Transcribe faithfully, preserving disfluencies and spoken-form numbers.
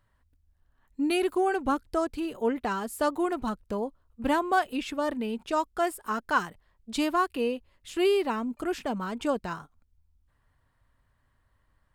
નિર્ગુણ ભક્તોથી ઉલટા સગુણ ભક્તો બ્રહ્મ ઈશ્વરને ચોક્કસ આકાર જેવા કે શ્રીરામ કૃષ્ણમાં જોતા.